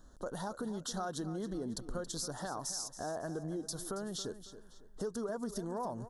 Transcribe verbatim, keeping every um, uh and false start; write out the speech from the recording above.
But how can you charge a Nubian to purchase a house uh, and a mute to furnish it? He'll do everything wrong.